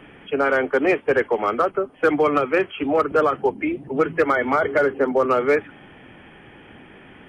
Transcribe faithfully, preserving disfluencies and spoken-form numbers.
Vaccinarea încă nu este recomandată, se îmbolnăvesc și mor de la copii cu vârste mai mari care se îmbolnăvesc